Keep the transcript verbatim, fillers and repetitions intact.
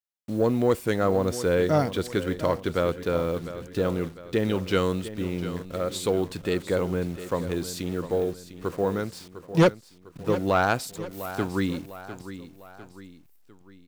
One more thing I want to say, right. just because we talked about uh, Daniel Daniel Jones being uh, sold to Dave Gettleman from his Senior Bowl performance. Yep. The last three